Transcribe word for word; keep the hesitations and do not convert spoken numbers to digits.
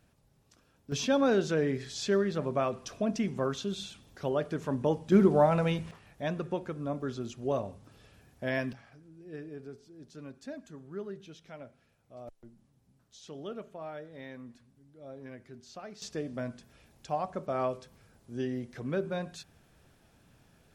The Shema is a series of about twenty verses collected from both Deuteronomy and the book of Numbers as well. And it, it's, it's an attempt to really just kind of uh, solidify and, uh, in a concise statement, talk about the commitment